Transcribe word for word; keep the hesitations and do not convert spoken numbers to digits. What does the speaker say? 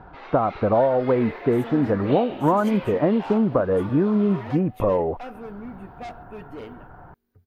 stops at all way stations, and won't run into anything but a Union Depot.